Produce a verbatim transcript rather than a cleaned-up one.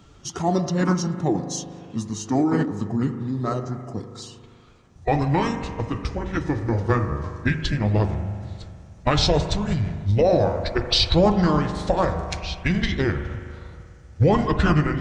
As commentators and poets, is the story of the great New Madrid Quakes. On the night of the twentieth of November, eighteen eleven, I saw three large, extraordinary fires in the air. One appeared in a